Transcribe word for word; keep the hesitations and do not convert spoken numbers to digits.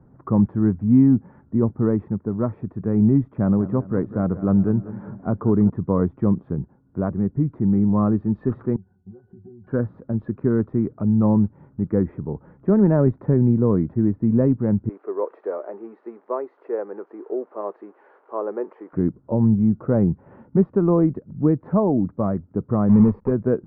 come to review the operation of the Russia Today news channel, which operates out of London, according to Boris Johnson. Vladimir Putin, meanwhile, is insisting Russia's interests and security are non-negotiable. Joining me now is Tony Lloyd, who is the Labour M P for Rochdale, and he's the Vice Chairman of the All-Party Parliamentary Group on Ukraine. Mister Lloyd, we're told by the Prime Minister that